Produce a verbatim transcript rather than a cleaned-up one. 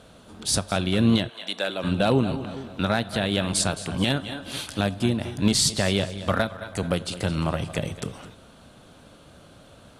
sekaliannya di dalam daun neraca yang satunya lagi nih niscaya berat kebajikan mereka itu.